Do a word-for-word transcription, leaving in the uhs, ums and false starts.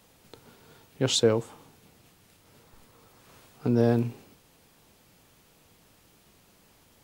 yourself, and then